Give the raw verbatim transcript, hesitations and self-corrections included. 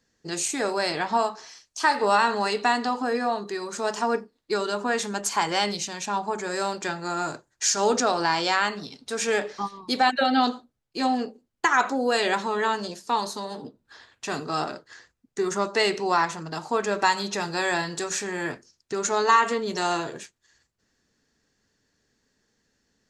你的穴位。然后泰国按摩一般都会用，比如说它会有的会什么踩在你身上，或者用整个手肘来压你，就是一哦般都是那种用大部位，然后让你放松整个，比如说背部啊什么的，或者把你整个人就是，比如说拉着你的。